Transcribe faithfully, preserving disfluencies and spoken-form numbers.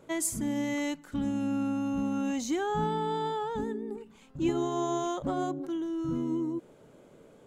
Seclusion, you're a blue.